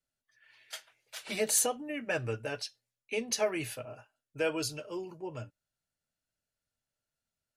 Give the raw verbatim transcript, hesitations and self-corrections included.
He had suddenly remembered that, in Tarifa, there was an old woman.